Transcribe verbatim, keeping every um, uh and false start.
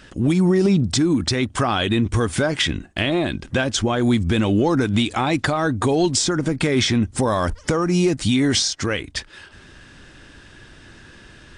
We really do take pride in perfection, and that's why we've been awarded the I C A R Gold certification for our thirtieth year straight.